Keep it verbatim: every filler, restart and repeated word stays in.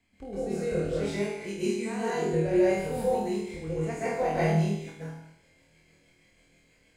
poser le projet et une aide peut être fournie pour les accompagner